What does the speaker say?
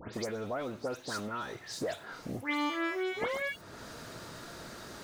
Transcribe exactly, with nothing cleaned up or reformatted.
Together the violin does sound nice. Yeah.